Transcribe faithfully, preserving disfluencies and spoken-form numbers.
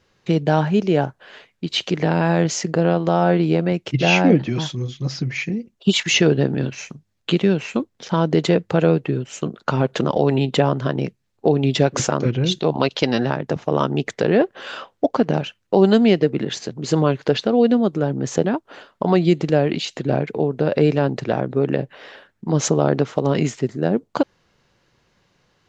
Şey dahil ya, içkiler, sigaralar, Giriş mi yemekler, ha, ödüyorsunuz? Nasıl bir şey? hiçbir şey ödemiyorsun. Giriyorsun, sadece para ödüyorsun kartına oynayacağın, hani oynayacaksan Miktarı? işte o makinelerde falan miktarı o kadar. Oynamayabilirsin. Bizim arkadaşlar oynamadılar mesela ama yediler, içtiler, orada eğlendiler, böyle masalarda falan izlediler. Bu kadar.